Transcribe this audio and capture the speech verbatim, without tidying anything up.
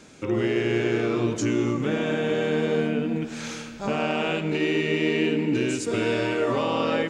Will to men, and in despair I